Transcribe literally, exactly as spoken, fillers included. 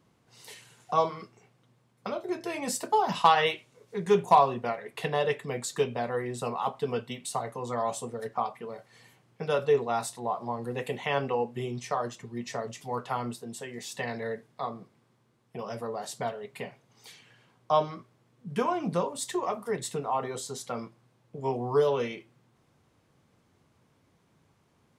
Um, another good thing is to buy a high, a good quality battery. Kinetic makes good batteries. Um, Optima Deep Cycles are also very popular, and uh, they last a lot longer. They can handle being charged or recharged more times than, say, your standard, um, you know, Everlast battery can. Um, doing those two upgrades to an audio system will really